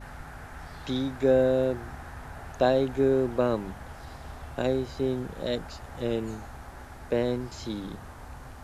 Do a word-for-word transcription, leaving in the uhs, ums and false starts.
Tiger Tigerbalm Hygin X and Pansy